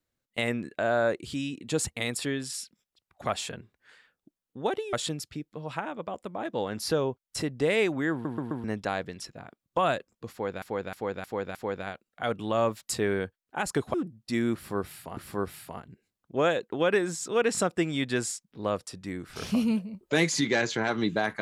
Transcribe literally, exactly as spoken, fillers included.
And uh, he just answers question. What do you questions people have about the Bible? And so today we're going to dive into that. But before that, for that, for that, for that, for that, I would love to ask a question. What do you do for fun? For fun, what what is what is something you just love to do for fun? Thanks, you guys, for having me back